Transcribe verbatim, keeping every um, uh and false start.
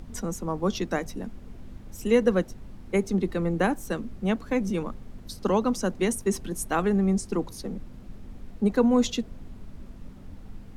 на самого читателя. Следовать этим рекомендациям необходимо в строгом соответствии с представленными инструкциями. Никому из читателей